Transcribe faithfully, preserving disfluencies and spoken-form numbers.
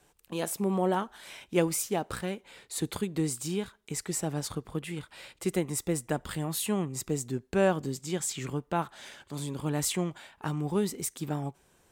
Et à ce moment-là, il y a aussi après ce truc de se dire, est-ce que ça va se reproduire ? Tu sais, tu as une espèce d'appréhension, une espèce de peur de se dire, si je repars dans une relation amoureuse, est-ce qu'il va en